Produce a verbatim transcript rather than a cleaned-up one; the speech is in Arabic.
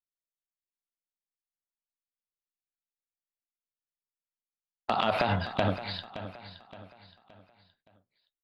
اه، آه، فاهم فاهم.